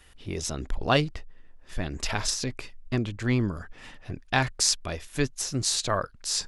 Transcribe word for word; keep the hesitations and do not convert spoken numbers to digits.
He is unpolite, fantastic, and a dreamer, an X by fits and starts.